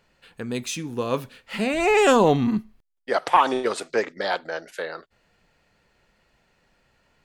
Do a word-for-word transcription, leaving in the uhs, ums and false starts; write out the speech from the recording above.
It makes you love ham. Yeah, Ponyo's a big Mad Men fan.